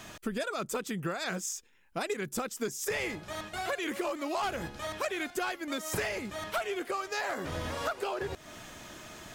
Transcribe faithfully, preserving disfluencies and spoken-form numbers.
Forget about touching grass. I need to touch the sea. I need to go in the water. I need to dive in the sea. I need to go in there. I'm going in.